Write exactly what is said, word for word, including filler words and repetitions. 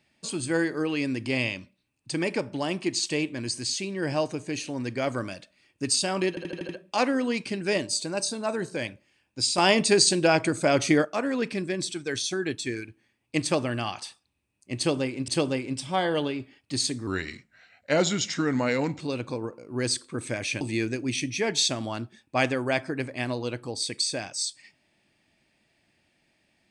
This was very early in the game to make a blanket statement as the senior health official in the government that sounded utterly convinced. And that's another thing. The scientists and Doctor Fauci are utterly convinced of their certitude until they're not, until they, until they entirely disagree. As is true in my own political risk profession view, that we should judge someone by their record of analytical success.